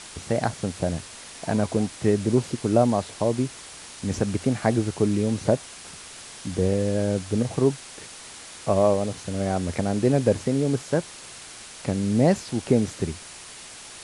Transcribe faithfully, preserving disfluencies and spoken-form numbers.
بس هي احسن سنه. انا كنت دروسي كلها مع صحابي، مثبتين حجز كل يوم سبت، ب... بنخرج. اه وانا في ثانويه عامه كان عندنا درسين يوم السبت، كان ماس وكيمستري.